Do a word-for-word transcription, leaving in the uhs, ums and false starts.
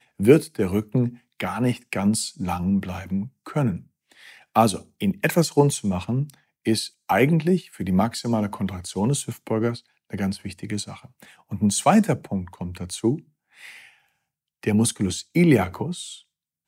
wird der Rücken gar nicht ganz lang bleiben können. Also ihn etwas rund zu machen, ist eigentlich für die maximale Kontraktion des Hüftbeugers eine ganz wichtige Sache. Und ein zweiter Punkt kommt dazu. Der Musculus iliacus